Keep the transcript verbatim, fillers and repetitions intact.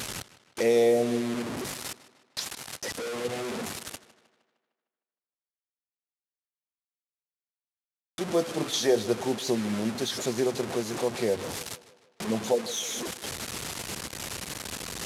É... Tu, para te protegeres da corrupção do mundo, tens que fazer outra coisa qualquer. Não podes...